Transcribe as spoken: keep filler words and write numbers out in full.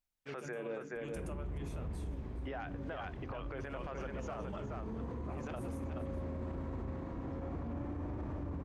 fazer... Eu fazer... Eu tentava as minhas chances. Yeah, não, yeah, e qualquer coisa ainda faz amizade, mano. Exato, exato.